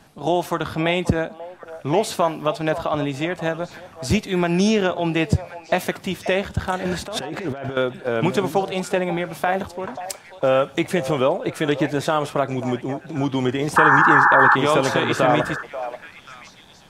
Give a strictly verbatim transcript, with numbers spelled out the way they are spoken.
rol voor de gemeente, los van wat we net geanalyseerd hebben, ziet u manieren om dit effectief tegen te gaan in de stad? Zeker. We hebben, um, Moeten bijvoorbeeld instellingen meer beveiligd worden? Uh, ik vind van wel. Ik vind dat je het een samenspraak moet, moet, moet doen met de instelling. Niet in elke instelling kan betalen.